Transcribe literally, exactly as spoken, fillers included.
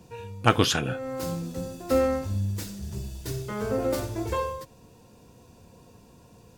Paco Sala.